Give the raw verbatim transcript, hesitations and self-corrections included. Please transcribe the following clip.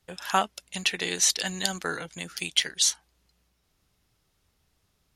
Hupp introduced a number of new features.